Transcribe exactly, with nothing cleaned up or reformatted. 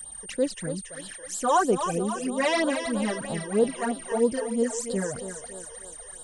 Tristram saw the king, he ran up to him and would have holden his stirrups.